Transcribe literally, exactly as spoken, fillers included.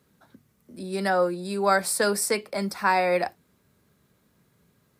you know, you are so sick and tired